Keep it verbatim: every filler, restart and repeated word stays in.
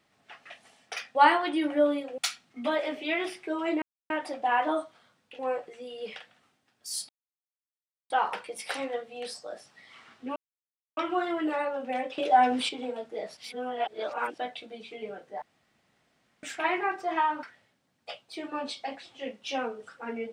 Why would you really? But if you're just going out to battle for the stock, it's kind of useless. Normally when I have a barricade, I'm shooting like this. I expect to be shooting like that. Try not to have too much extra junk on your